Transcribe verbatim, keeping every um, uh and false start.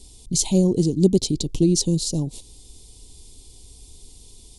Miss Hale is at liberty to please herself.